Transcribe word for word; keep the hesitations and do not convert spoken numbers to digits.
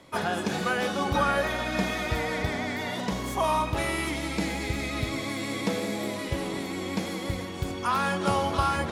Has made the way for me. I know my